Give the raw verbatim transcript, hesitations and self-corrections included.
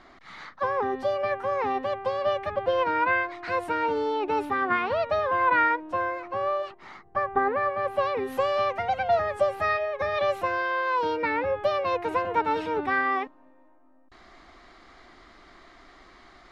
大きな声で照れかけてならはしゃいで騒いで笑っちゃえ。パパママ先生神々おじさんうるさいなんてね、火山が大噴火。